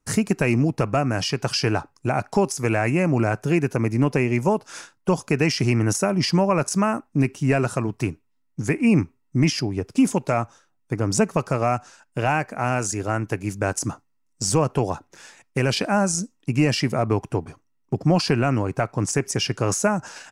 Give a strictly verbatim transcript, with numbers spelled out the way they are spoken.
חיק את האימות הבא מהשטח שלה, לעקוץ ולאיים ולהטריד את המדינות היריבות, תוך כדי שהיא מנסה לשמור על עצמה נקייה לחלוטין. ואם מישהו יתקיף אותה, וגם זה כבר קרה, רק אז איראן תגיב בעצמה. זו התורה. אלא שאז הגיע שבעה באוקטובר. וכמו שלנו הייתה קונספציה שקרסה,